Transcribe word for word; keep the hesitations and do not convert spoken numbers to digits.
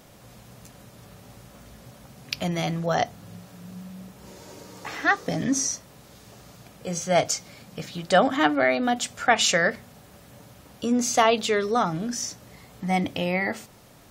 And then what happens is that if you don't have very much pressure inside your lungs, then air